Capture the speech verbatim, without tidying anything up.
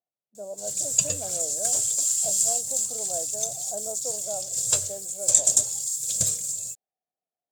De la mateixa manera, es van comprometre a no atorgar aquells records.